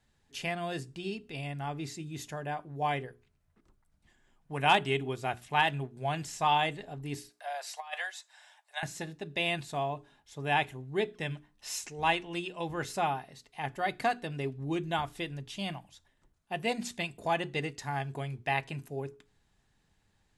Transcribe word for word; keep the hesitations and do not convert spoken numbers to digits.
Channel is deep, and obviously you start out wider. What I did was I flattened one side of these uh, sliders, and I set it at the bandsaw so that I could rip them slightly oversized. After I cut them, they would not fit in the channels. I then spent quite a bit of time going back and forth.